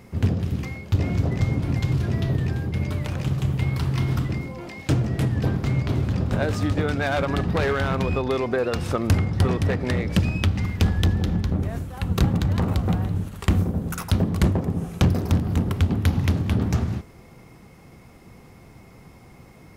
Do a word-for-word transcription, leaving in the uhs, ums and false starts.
As you're doing that, I'm going to play around with a little bit of some little techniques.